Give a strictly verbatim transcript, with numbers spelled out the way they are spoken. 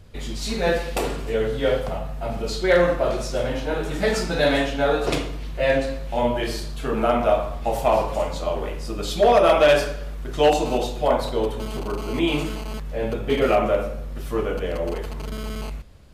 You can see that they are here uh, under the square root, but its dimensionality depends on the dimensionality and on this term lambda, how far the points are away. So the smaller lambda is, the closer those points go to, toward the mean, and the bigger lambda, the further they are away from the mean.